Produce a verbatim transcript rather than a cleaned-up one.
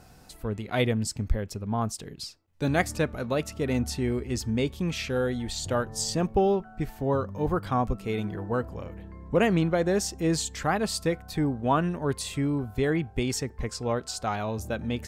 for the items compared to the monsters. The next tip I'd like to get into is making sure you start simple before overcomplicating your workload. What I mean by this is try to stick to one or two very basic pixel art styles that make